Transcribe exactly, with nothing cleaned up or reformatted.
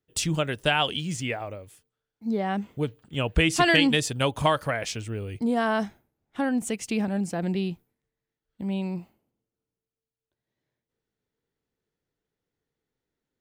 two hundred thousand easy out of. Yeah. With, you know, basic maintenance and no car crashes, really. Yeah. one sixty, one seventy. I mean,